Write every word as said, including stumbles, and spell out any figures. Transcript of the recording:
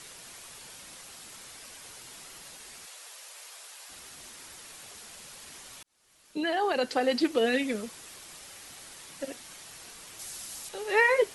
Não, era toalha de banho.